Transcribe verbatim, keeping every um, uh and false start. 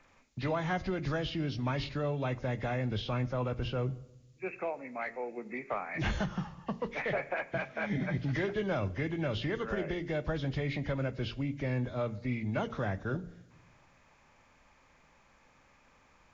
Do I have to address you as Maestro like that guy in the Seinfeld episode? Just call me Michael would be fine. Okay. Good to know. Good to know. So you have a pretty right. big uh, presentation coming up this weekend of the Nutcracker.